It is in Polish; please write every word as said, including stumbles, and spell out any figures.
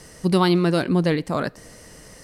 budowaniem modeli teoretycznych.